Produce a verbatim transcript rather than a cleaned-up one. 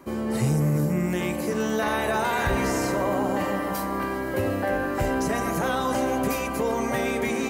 In the naked light I saw ten thousand people maybe.